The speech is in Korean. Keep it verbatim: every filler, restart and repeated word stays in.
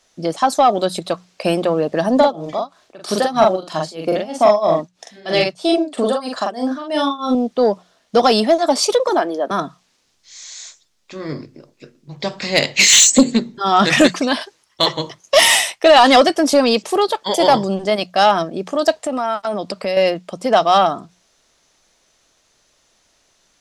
이제 사수하고도 직접 개인적으로 얘기를 한다던가 부장하고도 다시 얘기를 해서 만약에 팀 조정이 가능하면 또 너가 이 회사가 싫은 건 아니잖아. 좀 복잡해. 아 그렇구나. 어. 그래 아니 어쨌든 지금 이 프로젝트가 어, 어. 문제니까 이 프로젝트만 어떻게 버티다가